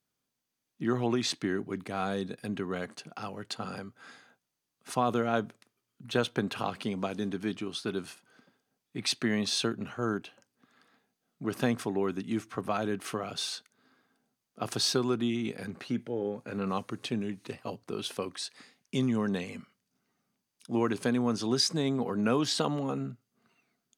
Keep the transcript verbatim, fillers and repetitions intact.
your Holy Spirit would guide and direct our time. Father, I've just been talking about individuals that have experienced certain hurt. We're thankful, Lord, that you've provided for us a facility and people and an opportunity to help those folks in your name. Lord, if anyone's listening or knows someone